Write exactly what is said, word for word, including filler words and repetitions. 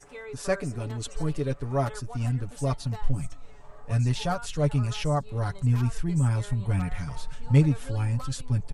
The second gun was pointed at the rocks at the end of Flotsam Point, and the shot striking a sharp rock nearly three miles from Granite House made it fly into splinters.